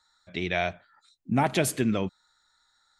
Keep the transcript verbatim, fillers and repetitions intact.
data, not just in the